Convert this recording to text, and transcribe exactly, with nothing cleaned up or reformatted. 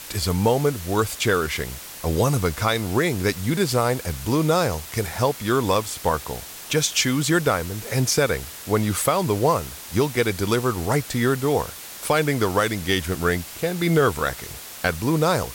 is a moment worth cherishing. A one-of-a-kind ring that you design at Blue Nile can help your love sparkle. Just choose your diamond and setting. When you've found the one, you'll get it delivered right to your door. Finding the right engagement ring can be nerve-wracking. At Blue Nile,